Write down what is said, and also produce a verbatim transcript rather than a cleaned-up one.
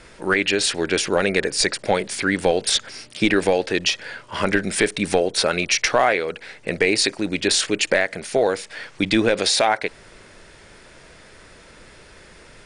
Rageous, we're just running it at six point three volts heater voltage, one hundred fifty volts on each triode, and basically we just switch back and forth. We do have a socket